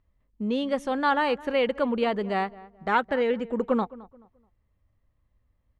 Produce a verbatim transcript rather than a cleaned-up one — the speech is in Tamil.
நீங்க சொன்னாலாம் எக்ஸ்ரே எடுக்க முடியாதுங்க. டாக்டர் எழுதி குடுக்கணும்.